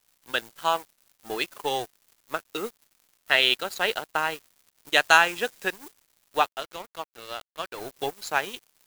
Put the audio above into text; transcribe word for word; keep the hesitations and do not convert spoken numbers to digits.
mình thon, mũi khô, mắt ướt, hay có xoáy ở tai, và tai rất thính, hoặc ở gối con ngựa có đủ bốn xoáy,